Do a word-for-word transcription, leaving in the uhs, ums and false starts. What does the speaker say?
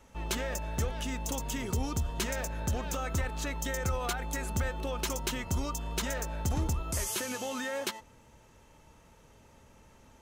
Yeah, yok ki Toki Hood. Yeah, burada gerçek gero, herkes beton, çok iyi good. Yeah, bu ekseni bol yeah.